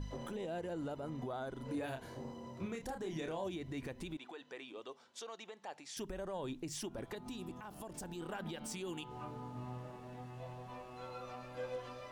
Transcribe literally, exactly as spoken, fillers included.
nucleare all'avanguardia. Metà degli eroi e dei cattivi di quel periodo sono diventati supereroi e super cattivi a forza di radiazioni.